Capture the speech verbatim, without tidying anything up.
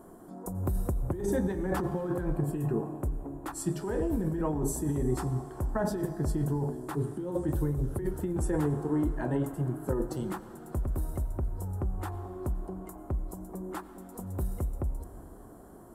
Visit the Metropolitan Cathedral. Situated in the middle of the city, this impressive cathedral was built between fifteen seventy-three and eighteen thirteen.